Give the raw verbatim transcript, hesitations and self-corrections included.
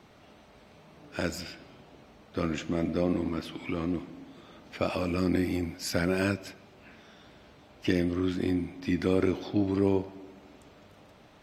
از دانشمندان و مسئولان و فعالان این صنعت که امروز این دیدار خوب رو